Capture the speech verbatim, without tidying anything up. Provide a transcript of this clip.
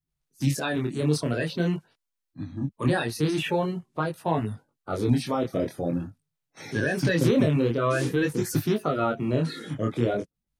Sie ist eine, mit ihr muss man rechnen. Mhm. Und ja, ich sehe sie schon weit vorne. Also nicht weit, weit vorne. Wir werden es gleich sehen, Henrik, aber ich will jetzt nicht zu viel verraten, ne? Okay, also